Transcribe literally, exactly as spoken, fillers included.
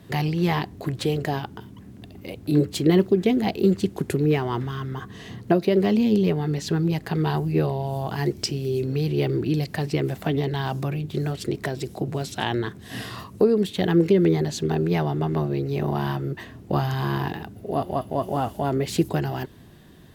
Angalia kujenga nchi. Na ni kujenga nchi kutumia wamama. Na ukiangalia ile wamesimamia kama huyo Auntie Miriam, ile kazi amefanya na Aboriginals ni kazi kubwa sana. Huyu msichana mwingine mwenye anasimamia wamama wenye wa wa wa wa wameshikwa na wa